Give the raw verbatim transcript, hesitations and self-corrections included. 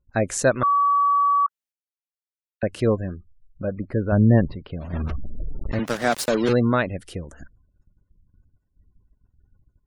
I accept my... I killed him, but because I meant to kill him. And perhaps I really might have killed him.